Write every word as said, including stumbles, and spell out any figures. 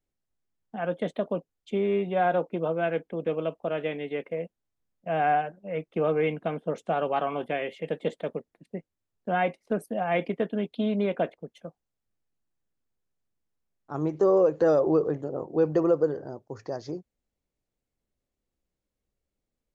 আরো চেষ্টা করছি যে আরো কিভাবে আর একটু ডেভেলপ করা যায় নিজেকে, আহ কিভাবে ইনকাম সোর্সটা আরো বাড়ানো যায় সেটা চেষ্টা করতেছি। তো আইটি আইটিতে তুমি কি নিয়ে কাজ করছো? আমি তো একটা ওয়েব ডেভেলপার পোস্টে আছি।